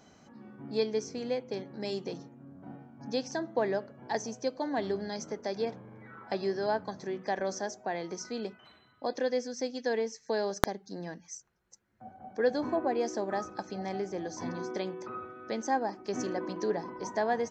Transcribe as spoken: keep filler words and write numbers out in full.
y el desfile del May Day. Jackson Pollock asistió como alumno a este taller, ayudó a construir carrozas para el desfile. Otro de sus seguidores fue Oscar Quiñones. Produjo varias obras a finales de los años treinta. Pensaba que si la pintura estaba